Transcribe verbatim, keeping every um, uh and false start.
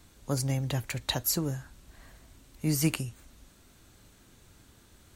was named after Tatsuya Uesugi.